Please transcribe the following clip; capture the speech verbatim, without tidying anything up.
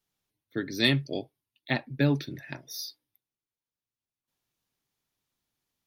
For example, at Belton House.